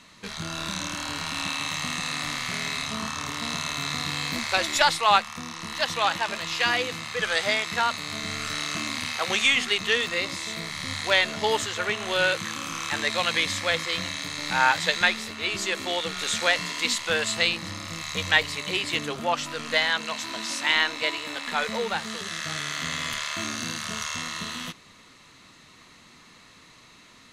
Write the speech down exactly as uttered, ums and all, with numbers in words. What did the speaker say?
So it's just like, just like having a shave, a bit of a haircut. And we usually do this when horses are in work and they're going to be sweating. Uh, so it makes it easier for them to sweat, to disperse heat. It makes it easier to wash them down, not so much sand getting in the coat, all that sort of stuff.